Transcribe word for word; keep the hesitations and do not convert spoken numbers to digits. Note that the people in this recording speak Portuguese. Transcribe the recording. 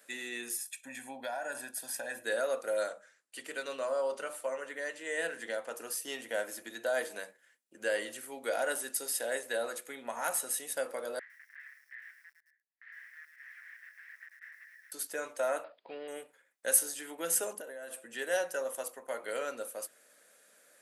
eles, tipo, divulgaram as redes sociais dela pra... Porque, querendo ou não, é outra forma de ganhar dinheiro, de ganhar patrocínio, de ganhar visibilidade, né? E daí divulgaram as redes sociais dela, tipo, em massa, assim, sabe? Pra galera sustentar com essas divulgações, tá ligado? Tipo, direto ela faz propaganda, faz